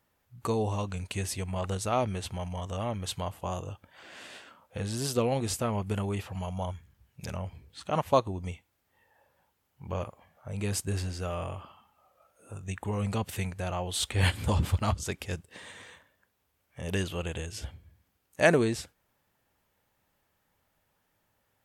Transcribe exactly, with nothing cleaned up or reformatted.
go hug and kiss your mothers. I miss my mother. I miss my father. This is the longest time I've been away from my mom. You know, it's kind of fucking with me. But I guess this is uh the growing up thing that I was scared of when I was a kid. It is what it is. Anyways.